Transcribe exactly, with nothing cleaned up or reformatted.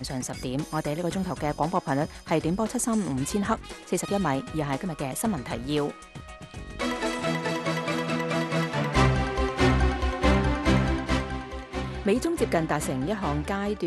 上十點，我哋呢個鐘頭嘅廣播頻率係點波七三五千赫，四十一米，以下係今日嘅新聞提要。美中接近達成一項階段